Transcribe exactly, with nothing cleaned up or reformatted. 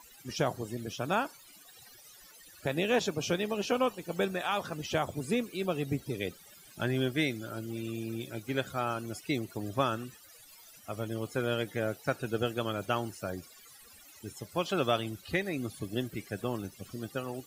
חמישה אחוזים בשנה. כנראה שבשנים הראשונות נקבל מעל חמישה אחוזים אם הריבית תרד. אני מבין, אני אגיד לך, אני מסכים כמובן, אבל אני רוצה לרגע קצת לדבר גם על הדאונסייד. בסופו של דבר, אם כן היינו סוגרים פיקדון לטווחים יותר ארוכים,